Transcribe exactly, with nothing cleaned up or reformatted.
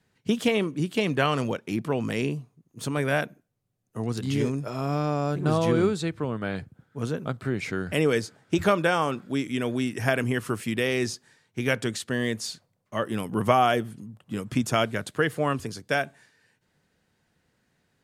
He came he came down in what, April, May, something like that? Or was it yeah, June? Uh, it no, was June. It was April or May. Was it? I'm pretty sure. Anyways, he come down. We you know we had him here for a few days. He got to experience our you know revive. You know, P. Todd got to pray for him, things like that.